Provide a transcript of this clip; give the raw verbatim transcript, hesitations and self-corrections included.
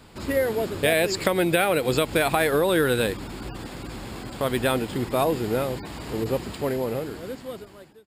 Here wasn't yeah, it's coming down. It was up that high earlier today. It's probably down to two thousand now. It was up to twenty-one hundred. Well, this wasn't like this.